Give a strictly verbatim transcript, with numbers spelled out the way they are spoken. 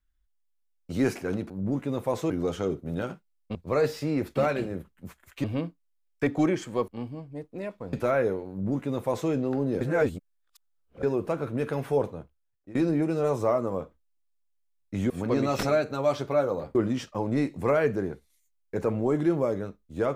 Если они в Буркина-Фасо приглашают меня, в России, в Таллине, в, в Китае. Угу. Ты куришь в угу. в Китае, в Буркина-Фасо и на Луне. Я делаю так, как мне комфортно. Ирина Юрьевна Розанова. Ее, мне насрать на ваши правила. А у ней в райдере. Это мой Гринваген. Я